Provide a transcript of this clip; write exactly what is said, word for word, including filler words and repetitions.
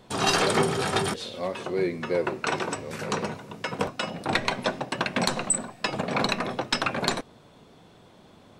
Afweging bevel.